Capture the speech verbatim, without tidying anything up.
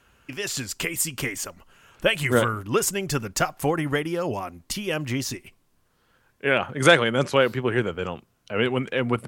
This is Casey Kasem. Thank you right. for listening to the Top forty Radio on T M G C. Yeah, exactly. And that's why people hear that. They don't. I mean, when and with